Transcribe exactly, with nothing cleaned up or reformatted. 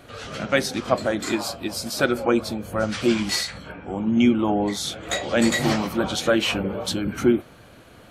And basically Pup Aid is, is instead of waiting for M Ps or new laws or any form of legislation to improve